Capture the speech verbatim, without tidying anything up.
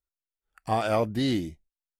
A R D